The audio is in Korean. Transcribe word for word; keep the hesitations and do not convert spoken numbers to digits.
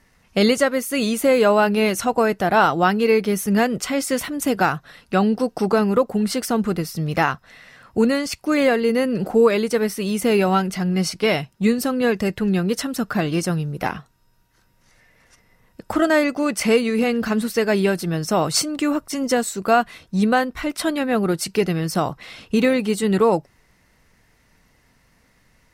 엘리자베스 이 세 여왕의 서거에 따라 왕위를 계승한 찰스 삼 세가 영국 국왕으로 공식 선포됐습니다. 오는 십구 일 열리는 고 엘리자베스 이 세 여왕 장례식에 윤석열 대통령이 참석할 예정입니다. 코로나십구 재유행 감소세가 이어지면서 신규 확진자 수가 이만 팔천여 명으로 집계되면서 일요일 기준으로